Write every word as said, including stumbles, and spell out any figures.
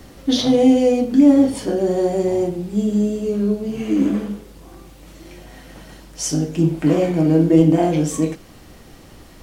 j'ai bien fait dire oui. Ce qui me plaît dans le ménage, c'est que